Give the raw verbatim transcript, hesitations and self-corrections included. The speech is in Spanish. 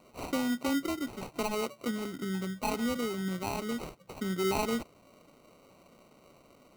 se encuentra registrado en el Inventario de Humedales Singulares